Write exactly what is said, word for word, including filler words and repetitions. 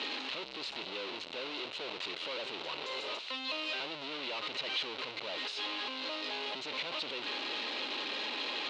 Hope this video is very informative for everyone. Anamuri Architectural Complex is a captivating...